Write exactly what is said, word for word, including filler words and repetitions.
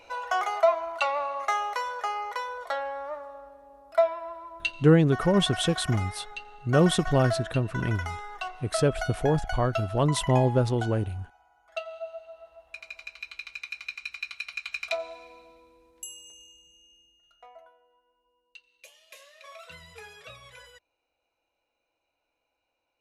During the course of six months, no supplies had come from England, except the fourth part of one small vessel's lading.